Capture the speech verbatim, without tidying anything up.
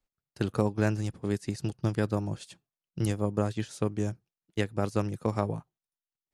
Tylko oględnie powiedz jej smutną wiadomość. Nie wyobrazisz sobie, jak bardzo mnie kochała.